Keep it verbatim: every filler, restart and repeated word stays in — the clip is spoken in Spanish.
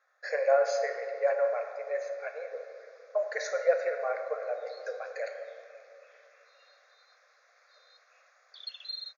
General Severiano Martínez Anido, aunque solía firmar con el apellido materno.